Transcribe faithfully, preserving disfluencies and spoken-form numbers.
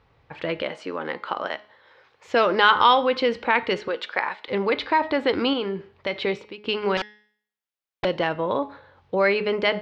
I guess you want to call it. So not all witches practice witchcraft, and witchcraft doesn't mean that you're speaking with the devil or even dead